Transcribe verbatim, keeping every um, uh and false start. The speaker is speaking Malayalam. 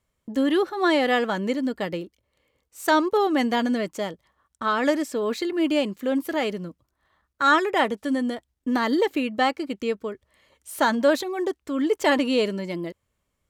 ദുരൂഹമായ ഒരാൾ വന്നിരുന്നു കടയിൽ. സംഭവം എന്താണെന്ന് വെച്ചാൽ ആളൊരു സോഷ്യൽ മീഡിയ ഇൻഫ്ലുവൻസർ ആയിരുന്നു. ആളുടെ അടുത്തുനിന്ന് നല്ല ഫീഡ്ബാക്ക് കിട്ടിയപ്പോൾ സന്തോഷം കൊണ്ട് തുള്ളിച്ചാടുകയായിരുന്നു ഞങ്ങൾ.